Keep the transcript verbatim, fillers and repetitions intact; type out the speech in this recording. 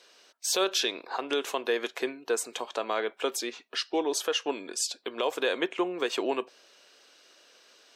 Searching handelt von David Kim, dessen Tochter Margaret plötzlich spurlos verschwunden ist. Im Laufe der Ermittlungen, welche ohne